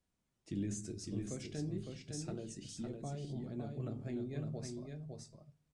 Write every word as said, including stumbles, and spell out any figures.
Die Liste ist unvollständig, es handelt sich hierbei um eine unabhängige Auswahl.